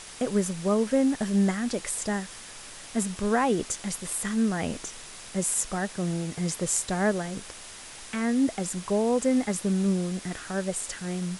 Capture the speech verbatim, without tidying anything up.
It was woven of magic stuff, as bright as the sunlight, as sparkling as the starlight, and as golden as the moon at harvest time.